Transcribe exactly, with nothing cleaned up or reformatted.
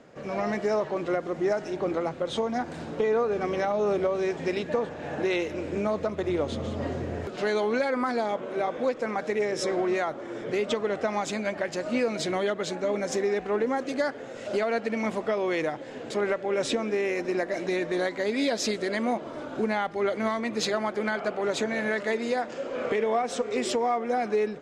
Normalmente dados contra la propiedad y contra las personas, pero denominados de los de delitos de no tan peligrosos. Redoblar más la, la apuesta en materia de seguridad. De hecho, que lo estamos haciendo en Calchaquí, donde se nos había presentado una serie de problemáticas, y ahora tenemos enfocado Vera. Sobre la población de, de, la, de, de la alcaldía, sí, tenemos una nuevamente llegamos a tener una alta población en la alcaldía, pero eso, eso habla del